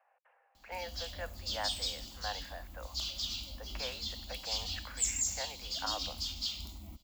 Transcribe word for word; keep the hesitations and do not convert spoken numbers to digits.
Please look up the Atheist Manifesto, the Case Against Christianity album.